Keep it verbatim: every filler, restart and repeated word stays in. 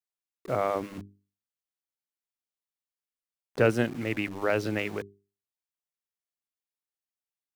um, doesn't maybe resonate with